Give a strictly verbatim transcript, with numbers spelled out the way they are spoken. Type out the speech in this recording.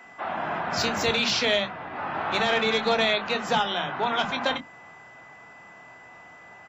Si inserisce in area di rigore Ghezal, buona la finta di